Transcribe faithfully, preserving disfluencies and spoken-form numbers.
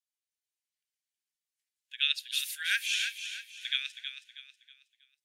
The gospel is fresh. The gospel, the gospel, the gospel, the gospel.